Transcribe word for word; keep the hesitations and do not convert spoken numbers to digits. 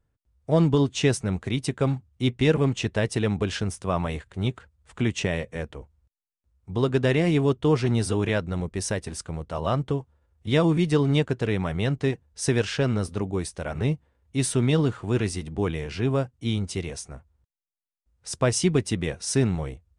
Он был честным критиком и первым читателем большинства моих книг, включая эту. Благодаря его тоже незаурядному писательскому таланту, я увидел некоторые моменты совершенно с другой стороны и сумел их выразить более живо и интересно. Спасибо тебе, сын мой.